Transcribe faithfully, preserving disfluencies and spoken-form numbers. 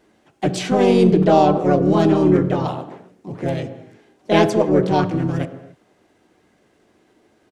a trained dog or a one-owner dog, okay? That's what we're talking about.